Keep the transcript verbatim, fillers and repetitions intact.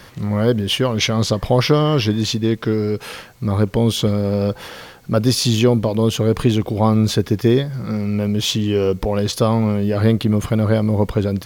Ouais, bien sûr, l'échéance approche. J'ai décidé que ma réponse, euh, ma décision, pardon, serait prise courant cet été, euh, même si euh, pour l'instant, il n'y a rien qui me freinerait à me représenter.